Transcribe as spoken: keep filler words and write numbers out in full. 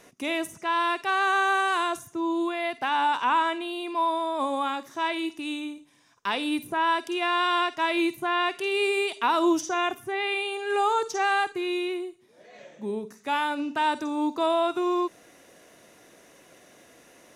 Kezkak aztu eta animoak jaiki, aitzakiak aitzaki, ausartzein lotxati, guk kantatuko du.